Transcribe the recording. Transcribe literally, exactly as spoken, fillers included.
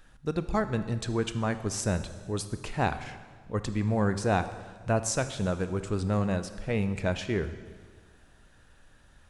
The department into which Mike was sent was the cash, or to be more exact, that section of it which was known as paying cashier.